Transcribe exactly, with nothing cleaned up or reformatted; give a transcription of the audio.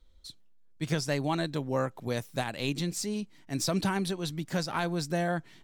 because they wanted to work with that agency. And sometimes it was because I was there